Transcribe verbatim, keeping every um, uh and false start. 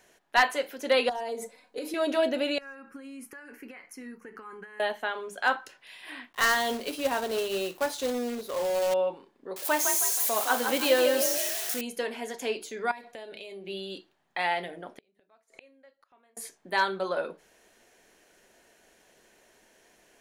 That's it for today, guys. If you enjoyed the video, please don't forget to click on the thumbs up. And if you have any questions or requests for other videos, please don't hesitate to write them in the, uh, no, not the info box, in the comments down below.